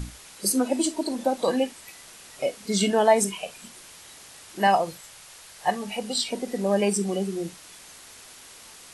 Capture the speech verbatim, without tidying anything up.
بس ما بحبش الكتب اللي بتقعد تقولك تجنرالايز الحاجه. لا قصدي انا ما بحبش حته اللي هو لازم ولازم